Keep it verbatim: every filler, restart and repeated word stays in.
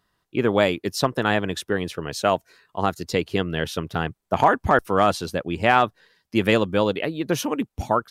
Either way, it's something I haven't experienced for myself. I'll have to take him there sometime. The hard part for us is that we have the availability. There's so many parks